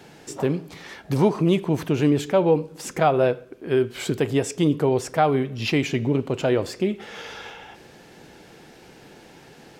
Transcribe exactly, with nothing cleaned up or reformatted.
Dwóch mnichów, którzy mieszkało w skale, przy takiej jaskini koło skały dzisiejszej Góry Poczajowskiej,